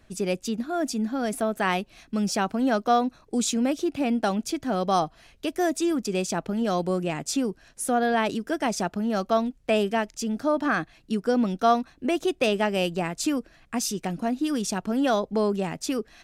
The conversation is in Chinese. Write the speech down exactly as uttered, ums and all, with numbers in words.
一个真好真好的所在。问小朋友讲有想要去天堂佚佗无？结果只有一个小朋友无举手，刷落来又搁甲小朋友讲地狱真可怕，又搁问讲要去地狱的举手，还是同款迄位小朋友无举手。